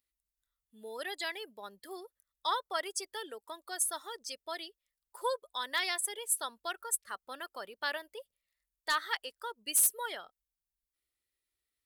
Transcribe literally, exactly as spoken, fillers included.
ମୋର ଜଣେ ବନ୍ଧୁ ଅପରିଚିତ ଲୋକଙ୍କ ସହ ଯେପରି ଖୁବ୍ ଅନାୟାସରେ ସମ୍ପର୍କ ସ୍ଥାପନ କରିପାରନ୍ତି, ତାହା ଏକ ବିସ୍ମୟ।